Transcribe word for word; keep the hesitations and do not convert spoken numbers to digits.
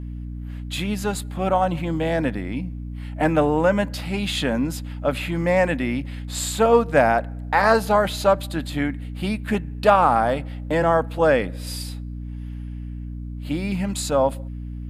Jesus put on humanity and the limitations of humanity so that as our substitute, he could die in our place. He himself